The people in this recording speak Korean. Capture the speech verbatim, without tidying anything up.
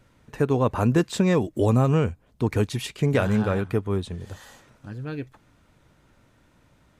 태도가 반대층의 원한을 또 결집시킨 게 아닌가 아, 이렇게 보여집니다. 마지막에